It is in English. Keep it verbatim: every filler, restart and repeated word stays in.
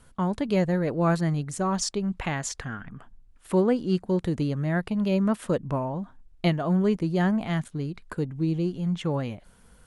Altogether, it was an exhausting pastime, fully equal to the American game of football, and only the young athlete could really enjoy it.